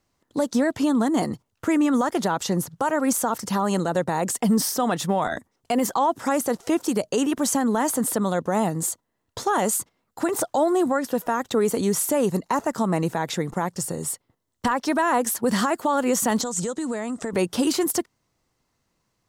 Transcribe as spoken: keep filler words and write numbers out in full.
Like European linen, premium luggage options, buttery soft Italian leather bags, and so much more. And is all priced at fifty to eighty percent less than similar brands. Plus, Quince only works with factories that use safe and ethical manufacturing practices. Pack your bags with high-quality essentials you'll be wearing for vacations to